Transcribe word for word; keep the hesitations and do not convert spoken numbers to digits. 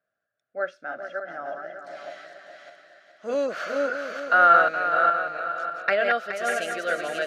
We're smokers. Um, I don't know if it's a singular moment